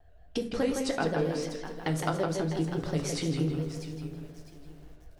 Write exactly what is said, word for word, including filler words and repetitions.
Give place to others as others have given place to you.